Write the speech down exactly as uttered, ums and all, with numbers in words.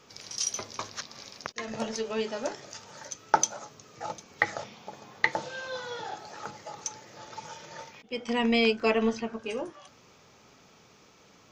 भलसे गोलीदेवा एथर आम गरम मसला पकेबा